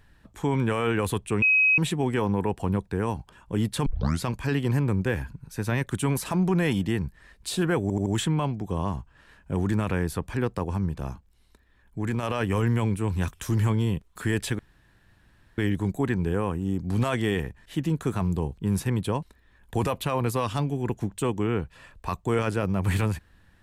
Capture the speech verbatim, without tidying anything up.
작품 열여섯 종이 삼십오 개 언어로 번역되어 이천 부 이상 팔리긴 했는데 세상에 그중 삼분의 일인 칠백오십만 부가 우리나라에서 팔렸다고 합니다. 우리나라 열 명 중 약 두 명이 그의 책을 읽은 꼴인데요. 이 문학의 히딩크 감독인 셈이죠. 보답 차원에서 한국으로 국적을 바꿔야 하지 않나 뭐 이런